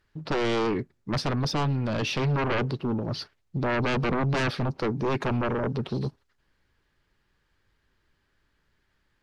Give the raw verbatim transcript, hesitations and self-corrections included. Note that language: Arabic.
آه، مثلا مثلا عشرين مرة قد طوله مثلا. ده ده ضربات بقى في نط قد إيه، كام مرة قد طوله.